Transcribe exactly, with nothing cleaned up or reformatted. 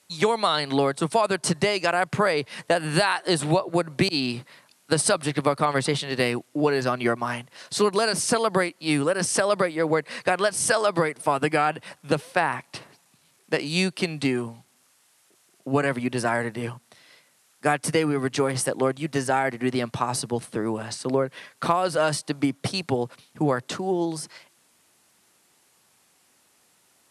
your mind, Lord. So, Father, today, God, I pray that that is what would be the subject of our conversation today, what is on your mind. So, Lord, let us celebrate you. Let us celebrate your word. God, let's celebrate, Father God, the fact that you can do whatever you desire to do. God, today we rejoice that, Lord, you desire to do the impossible through us. So, Lord, cause us to be people who are tools